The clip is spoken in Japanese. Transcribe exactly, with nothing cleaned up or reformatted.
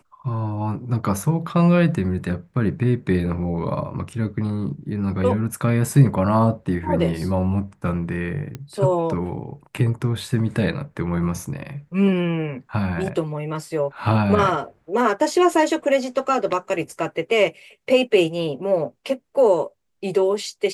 ああ、なんかそう考えてみると、やっぱりペイペイの方が、まあ、気楽に、なんかいろいろ使いやすいのかなっていうふうに今そうです。思ってたんで、ちょっそと検討してみたいなって思いますね。う。うん。いいとはい。思いますよ。はい。まあ、まあ、私は最初クレジットカードばっかり使ってて、ペイペイにもう結構移動して